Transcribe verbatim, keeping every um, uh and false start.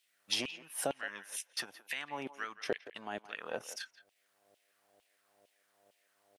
Gene Sunrise to the family road trip in my playlist.